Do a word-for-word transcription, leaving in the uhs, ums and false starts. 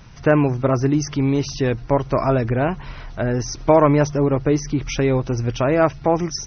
temu w brazylijskim mieście Porto Alegre. Sporo miast europejskich przejęło te zwyczaje, a w Polsce